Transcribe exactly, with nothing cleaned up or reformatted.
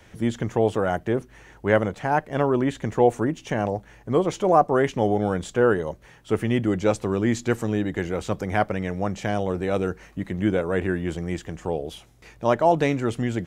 These controls are active. We have an attack and a release control for each channel, and those are still operational when we're in stereo. So if you need to adjust the release differently because you have something happening in one channel or the other, you can do that right here using these controls. Now, like all dangerous music